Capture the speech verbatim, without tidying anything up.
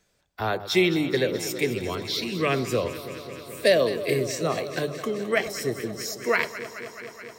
Uh, Julie, the little skinny one, she runs off. Phil is like aggressive and scrappy.